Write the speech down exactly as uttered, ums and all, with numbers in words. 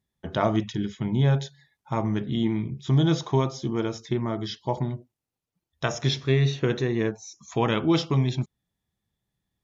David telefoniert, haben mit ihm zumindest kurz über das Thema gesprochen. Das Gespräch hört ihr jetzt vor der ursprünglichen